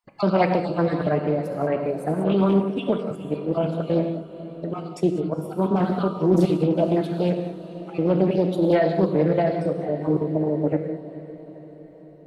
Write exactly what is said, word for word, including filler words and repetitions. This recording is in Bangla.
একটা দোকানে ধরাইতে আছে ধরাইতে আছে আমি মনে কি করতেছি যে পুরো আসলে এবং ঠিক বর্তমান আসলে বুঝি যেটা আমি আসলে এগুলো থেকে চলে আসবো বেরোয় আসবো এবং